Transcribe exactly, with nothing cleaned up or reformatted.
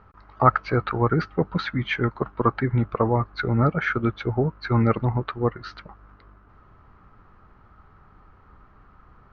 Акція товариства посвідчує корпоративні права акціонера щодо цього акціонерного товариства.